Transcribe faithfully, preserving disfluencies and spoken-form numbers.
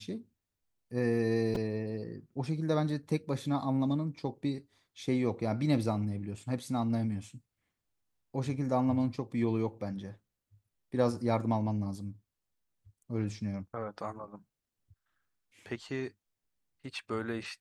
şey. Ee, o şekilde bence tek başına anlamanın çok bir şeyi yok. Yani bir nebze anlayabiliyorsun. Hepsini anlayamıyorsun. O şekilde anlamanın çok bir yolu yok bence. Biraz yardım alman lazım. Öyle düşünüyorum. Evet, anladım. Peki hiç böyle işte